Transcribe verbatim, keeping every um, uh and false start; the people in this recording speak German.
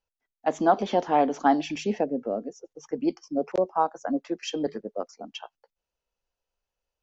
Als nördlicher Teil des Rheinischen Schiefergebirges ist das Gebiet des Naturparkes eine typische Mittelgebirgslandschaft.